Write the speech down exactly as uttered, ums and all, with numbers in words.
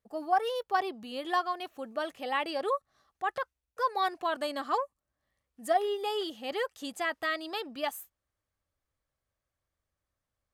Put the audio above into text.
को वरिपरि भिड लगाउने फुटबल खेलाडीहरू पटक्क मन पर्दैन हौ। जहिल्यै हेऱ्यो खिचातानीमै व्यस्त!